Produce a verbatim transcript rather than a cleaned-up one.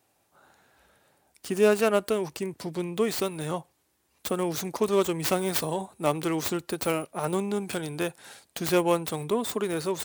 기대하지 않았던 웃긴 부분도 있었네요. 저는 웃음 코드가 좀 이상해서 남들 웃을 때 잘 안 웃는 편인데 두세 번 정도 소리내서 웃